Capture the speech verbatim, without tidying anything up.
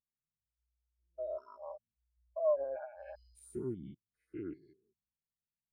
Three, two,